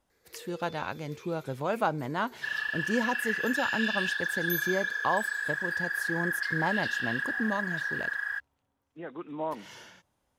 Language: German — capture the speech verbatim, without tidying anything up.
Führer der Agentur Revolvermänner und die hat sich unter anderem spezialisiert auf Reputationsmanagement. Guten Morgen, Herr Schulert. Ja, guten Morgen.